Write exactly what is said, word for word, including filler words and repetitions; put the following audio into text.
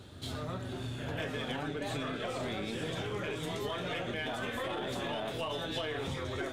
Uh-huh. One between three. One down to five. twelve players or whatever.